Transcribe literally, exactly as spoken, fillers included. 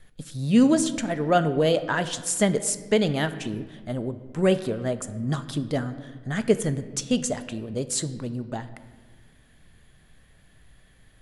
If you was to try to run away, I should send it spinning after you, and it would break your legs and knock you down, and I could send the Tigs after you, and they'd soon bring you back.